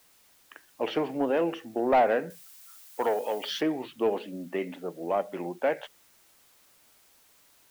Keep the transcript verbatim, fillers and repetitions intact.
Els seus models volaren, però els seus dos intents de volar pilotats van fracassar.